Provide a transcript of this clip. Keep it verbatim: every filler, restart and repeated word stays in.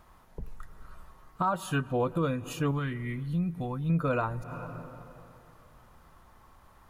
阿什伯顿是位于英国英格兰